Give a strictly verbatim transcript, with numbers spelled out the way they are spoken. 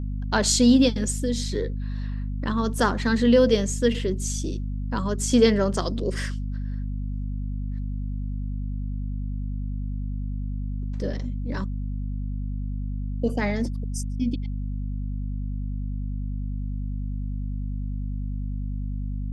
呃十一点四十，然后早上是六点四十起，然后七点钟早读。对，然后就反正从七点。